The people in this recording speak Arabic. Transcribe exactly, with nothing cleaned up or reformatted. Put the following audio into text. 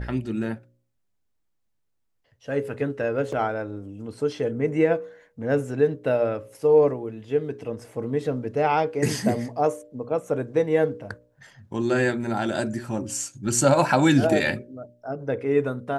الحمد لله. شايفك انت يا باشا على السوشيال ميديا، منزل انت في صور والجيم ترانسفورميشن بتاعك، انت مقص... مكسر الدنيا انت. والله يا ابن على قدي خالص، بس اهو حاولت لا يعني. قدك ايه ده انت؟